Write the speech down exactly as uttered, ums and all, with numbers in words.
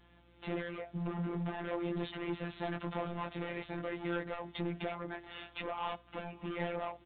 To the monumental industries has sent a proposal on today. They sent about a year ago to the government to operate the aero.